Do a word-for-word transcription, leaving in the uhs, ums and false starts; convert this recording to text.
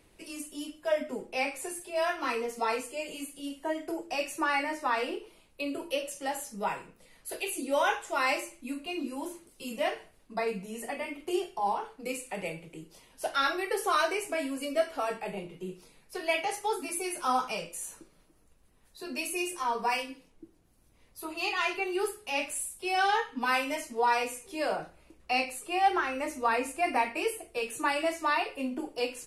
is equal to x square minus y square is equal to x minus y into x plus y. So it's your choice. You can use either by this identity or this identity. So I'm going to solve this by using the third identity. So let us suppose this is our x. So this is our y. So here I can use x square minus y square. X square minus y square, that is x minus y into x